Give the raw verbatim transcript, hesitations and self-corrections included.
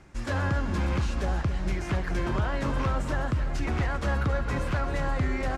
Там мечта, не закрываю глаза, тебя такой представляю я.